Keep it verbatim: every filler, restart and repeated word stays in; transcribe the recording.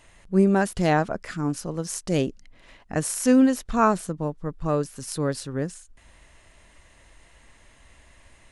We must have a council of state as soon as possible, proposed the sorceress.